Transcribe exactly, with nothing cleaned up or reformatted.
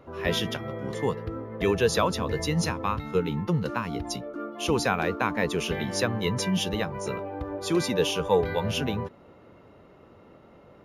还是长得不错的，有着小巧的尖下巴和灵动的大眼睛，瘦下来大概就是李湘年轻时的样子了。休息的时候，王诗龄